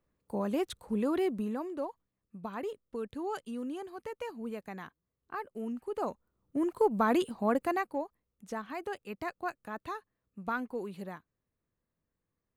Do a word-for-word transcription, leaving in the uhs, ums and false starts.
College ᱠᱷᱩᱞᱟᱹᱣ ᱨᱮ ᱵᱤᱞᱚᱢ ᱫᱚ ᱵᱟᱹᱲᱤᱡ ᱯᱟᱹᱴᱷᱩᱣᱟᱹ ᱤᱭᱩᱱᱤᱭᱚᱱ ᱦᱚᱛᱮᱛᱮ ᱦᱩᱭ ᱟᱠᱟᱱᱟ ᱟᱨ ᱩᱱᱠᱩ ᱫᱚ ᱩᱱᱠᱩ ᱵᱟᱹᱲᱤᱡ ᱦᱚᱲ ᱠᱟᱱᱟᱠᱚ ᱡᱟᱦᱟᱸᱭ ᱫᱚ ᱮᱴᱟᱜ ᱠᱚᱣᱟᱜ ᱠᱟᱛᱷᱟ ᱵᱟᱝ ᱠᱚ ᱩᱭᱦᱟᱹᱨᱟ ᱾